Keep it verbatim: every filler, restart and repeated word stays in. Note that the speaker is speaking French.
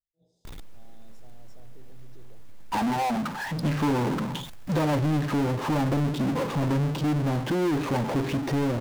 Ah non, il faut, dans la vie, il faut, faut un bon équilibre, faut un bon équilibre dans tout, il faut en profiter